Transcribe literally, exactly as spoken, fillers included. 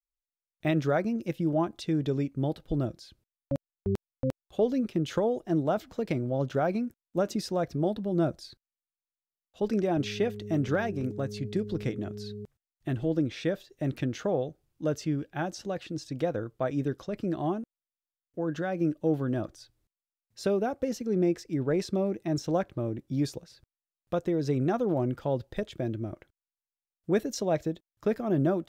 and dragging if you want to delete multiple notes. Holding Control and left-clicking while dragging lets you select multiple notes. Holding down Shift and dragging lets you duplicate notes. And holding Shift and Control lets you add selections together by either clicking on or dragging over notes. So that basically makes Erase Mode and Select Mode useless. But there is another one called Pitch Bend Mode. With it selected, click on a note